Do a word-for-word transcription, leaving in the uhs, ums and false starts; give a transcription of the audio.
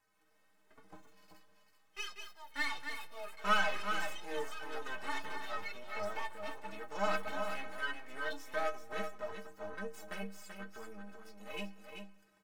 Hi, this is another edition of Geek Video Blog. I'm Aaron of the Old Stacks with Doctor Bonus. Thanks for joining me today.